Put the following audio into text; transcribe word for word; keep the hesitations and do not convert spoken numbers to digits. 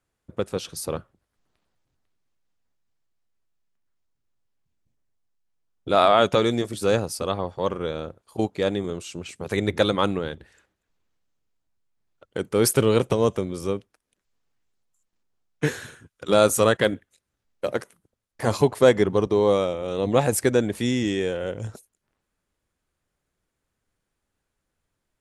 بات فشخ الصراحه. لا قاعد تقول مفيش زيها الصراحه، وحوار آه، اخوك يعني مش مش محتاجين نتكلم عنه يعني. التويستر من غير طماطم بالظبط. لا الصراحه كان أكتر. اخوك فاجر برضو هو. انا ملاحظ كده ان في آه،